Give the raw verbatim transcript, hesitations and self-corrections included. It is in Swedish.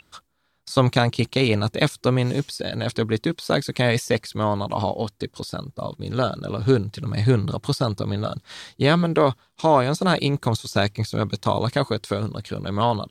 som kan kicka in att efter min uppsägning, efter jag blivit uppsagd så kan jag i sex månader ha åttio procent av min lön eller hund, till och med hundra procent av min lön. Ja, men då har jag en sån här inkomstförsäkring som jag betalar kanske tvåhundra kronor i månaden.